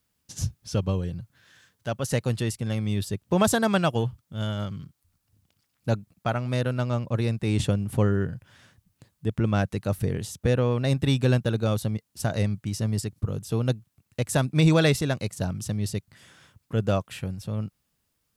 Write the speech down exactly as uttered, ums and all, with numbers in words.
Sabaw eh, no? Tapos second choice ko lang yung music. Pumasa naman ako. Um, nag, parang meron nang orientation for diplomatic affairs. Pero na-intriga lang talaga ako sa, sa M P, sa music prod. So nag-exam, may hiwalay silang exam sa music production. So